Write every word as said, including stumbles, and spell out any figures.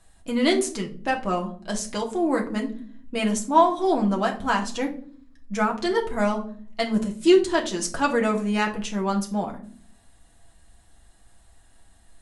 In an instant Beppo, a skillful workman, made a small hole in the wet plaster, dropped in the pearl, and with a few touches covered over the aperture once more.